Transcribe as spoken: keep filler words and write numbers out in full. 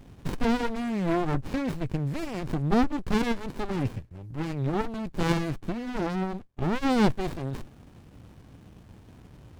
Before New Year, or choose the convenience of mobile player installation. We'll bring your new players to your home or office